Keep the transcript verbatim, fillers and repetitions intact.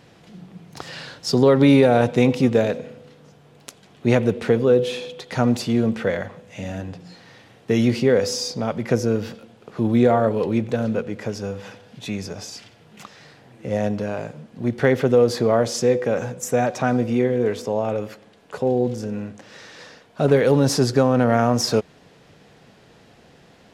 So Lord, we uh, thank you that we have the privilege to come to you in prayer, and that you hear us, not because of who we are or what we've done, but because of Jesus. And uh, we pray for those who are sick. Uh, it's that time of year. There's a lot of colds and other illnesses going around. So